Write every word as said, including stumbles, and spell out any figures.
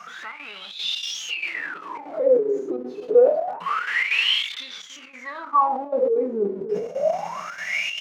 Precisa alguma coisa.